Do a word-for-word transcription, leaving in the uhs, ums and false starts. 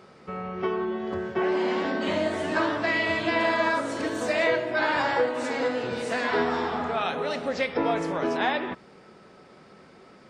Good. Really project the votes for us, and